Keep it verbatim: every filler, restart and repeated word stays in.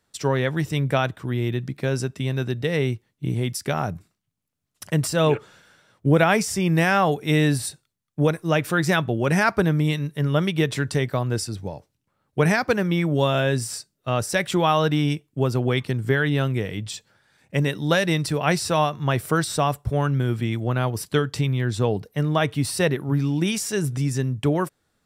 destroy everything God created, because at the end of the day, he hates God. And so yep. what I see now is what, like, for example, what happened to me, and, and let me get your take on this as well. What happened to me was uh, sexuality was awakened very young age. And it led into, I saw my first soft porn movie when I was thirteen years old. And like you said, it releases these endorphins